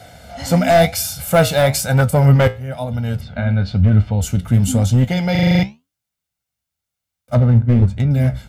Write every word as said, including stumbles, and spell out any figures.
some eggs, fresh eggs, and that's what we make here alle minuut. And it's a beautiful sweet cream sauce. And you can make other ingredients in there,